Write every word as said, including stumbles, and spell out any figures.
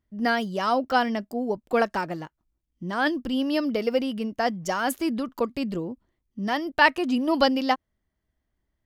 ಇದ್ನ ಯಾವ್ ಕಾರಣಕ್ಕೂ ಒಪ್ಕೊಳಕ್ಕಾಗಲ್ಲ! ನಾನ್ ಪ್ರೀಮಿಯಂ ಡೆಲಿವರಿಗಿಂತ ಜಾಸ್ತಿ ದುಡ್ಡ್ ಕೊಟ್ಟಿದ್ರೂ ನನ್ ಪ್ಯಾಕೇಜ್ ಇನ್ನೂ ಬಂದಿಲ್ಲ!